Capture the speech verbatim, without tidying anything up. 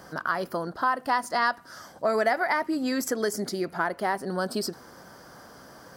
the iPhone podcast app or whatever app you use to listen to your podcast. And once you subscribe,